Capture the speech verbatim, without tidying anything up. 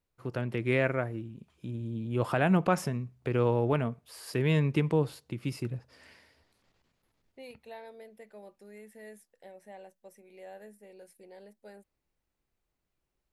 justamente guerras y, y- y ojalá no pasen, pero bueno, se vienen tiempos difíciles. Sí, claramente, como tú dices, eh, o sea, las posibilidades de los finales pueden